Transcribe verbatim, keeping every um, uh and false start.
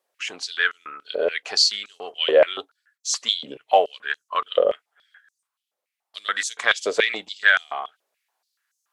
Ocean's Eleven, uh, Casino Royale stil over det. Og, og når de så kaster sig ind i de her